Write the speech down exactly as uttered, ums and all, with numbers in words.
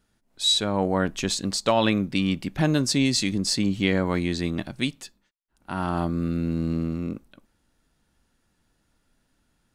So we're just installing the dependencies. You can see here we're using Vite. Um,